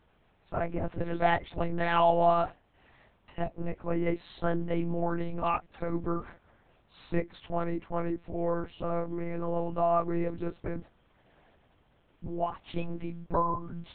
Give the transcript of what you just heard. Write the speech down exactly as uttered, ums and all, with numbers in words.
So I guess it is actually now uh, technically a Sunday morning, October sixth, twenty twenty-four. So me and the little dog, we have just been watching the birds